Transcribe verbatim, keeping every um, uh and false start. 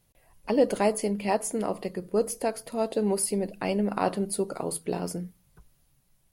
Alle dreizehn Kerzen auf der Geburtstagstorte muss sie mit einem Atemzug ausblasen.